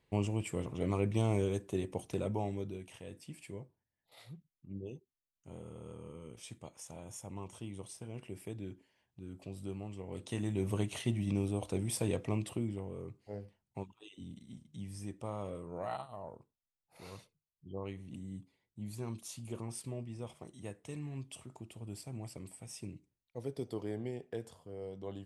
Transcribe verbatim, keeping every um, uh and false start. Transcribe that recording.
dangereux, tu vois. Genre, j'aimerais bien euh, être téléporté là-bas en mode euh, créatif, tu vois. Mais, euh, je sais pas, ça, ça m'intrigue. Genre, c'est rien que le fait de, de qu'on se demande, genre, quel est le vrai cri du dinosaure. T'as vu ça? Il y a plein de trucs, genre, euh, Ouais. en vrai, il, il, il faisait pas euh, Rawr, tu vois. Genre, il, il, il faisait un petit grincement bizarre. Enfin, il y a tellement de trucs autour de ça, moi, ça me fascine. En fait, toi, t'aurais aimé être euh, dans les